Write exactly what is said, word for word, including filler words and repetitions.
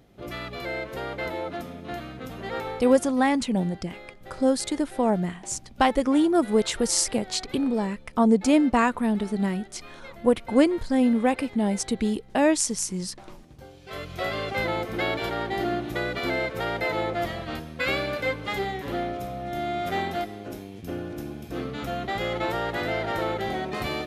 There was a lantern on the deck, close to the foremast, by the gleam of which was sketched in black, on the dim background of the night, what Gwynplaine recognized to be Ursus's